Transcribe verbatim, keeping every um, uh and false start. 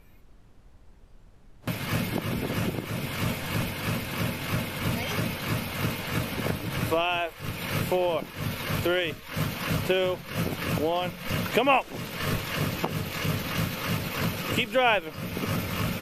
Five, four, three, two, one. Come on. Keep driving.